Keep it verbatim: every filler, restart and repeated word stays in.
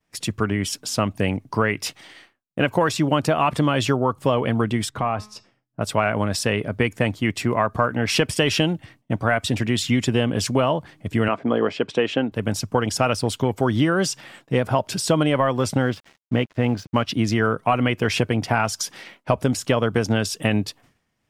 to produce something great. And of course, you want to optimize your workflow and reduce costs. That's why I want to say a big thank you to our partner, ShipStation, and perhaps introduce you to them as well. If you're not familiar with ShipStation, they've been supporting Side Hustle School for years. They have helped so many of our listeners make things much easier, automate their shipping tasks, help them scale their business, and